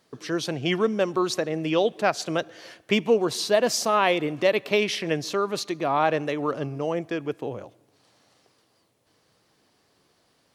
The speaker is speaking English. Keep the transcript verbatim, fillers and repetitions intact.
Scriptures, and he remembers that in the Old Testament, people were set aside in dedication and service to God, and they were anointed with oil.